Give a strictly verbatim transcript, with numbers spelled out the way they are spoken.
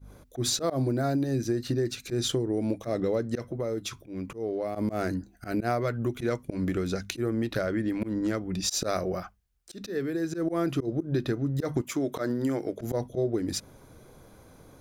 Ku ssaawa munaana ez'ekiro ekikeesa olw'omukaaga wajja kubaayo kikunta ow'amaanyi anaaba addukira ku mbiro za kilomita abiri mu nnya buli ssaawa. Kiteeberezebwa nti obudde tebujja kukyuka nnyo okuva ku obwo emisana